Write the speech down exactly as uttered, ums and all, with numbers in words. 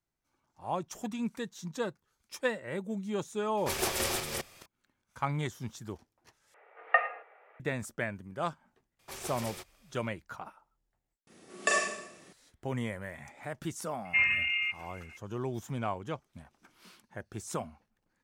아, 초딩 때 진짜 최애곡이었어요. 강예순 씨도 댄스 밴드입니다. Son of Jamaica. 보니엠의 해피송. 아, 저절로 웃음이 나오죠. 네. 해피송.